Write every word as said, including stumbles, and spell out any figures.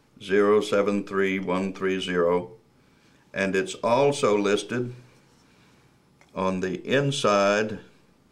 zero seven three one three zero, and it's also listed on the inside